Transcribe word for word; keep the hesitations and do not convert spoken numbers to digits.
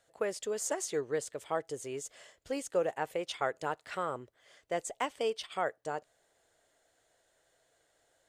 quiz to assess your risk of heart disease, please go to f h heart dot com. That's f h heart dot com.